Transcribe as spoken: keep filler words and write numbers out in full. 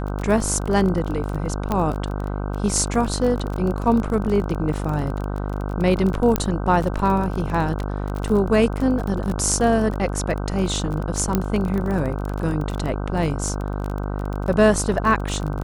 dressed splendidly for his part, he strutted, incomparably dignified, made important by the power he had to awaken an absurd expectation of something heroic going to take place. A burst of action